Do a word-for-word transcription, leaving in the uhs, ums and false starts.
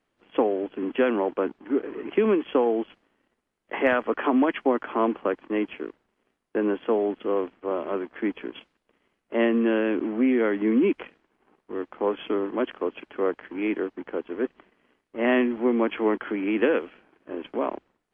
souls in general, but human souls have a much more complex nature than the souls of uh, other creatures. And uh, we are unique. We're closer, much closer to our Creator because of it. And we're much more creative as well.